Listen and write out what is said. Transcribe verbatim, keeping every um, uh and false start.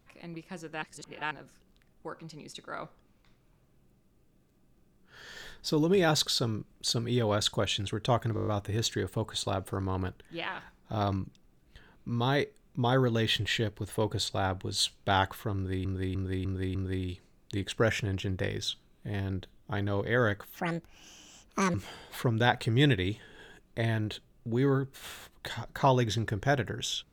And because of that, that work continues to grow. So let me ask some some E O S questions. We're talking about the history of Focus Lab for a moment. Yeah. Um, my my relationship with Focus Lab was back from the the the the the, the Expression Engine days, and I know Eric from um, from that community, and we were co- colleagues and competitors.